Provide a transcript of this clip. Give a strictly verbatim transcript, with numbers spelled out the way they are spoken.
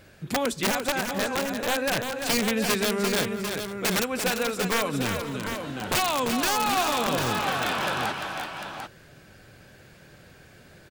Post, do you have that headline? See if you didn't say that. Wait a minute, what's that at the bottom now? Oh, no!